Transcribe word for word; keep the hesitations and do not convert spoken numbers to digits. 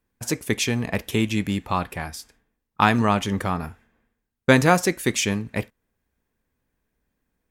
Fantastic Fiction at K G B Podcast. I'm Rajan Khanna. Fantastic Fiction at